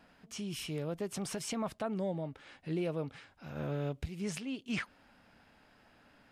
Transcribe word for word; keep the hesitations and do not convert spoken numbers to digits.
Тифи, вот этим совсем автономом левым, э, привезли их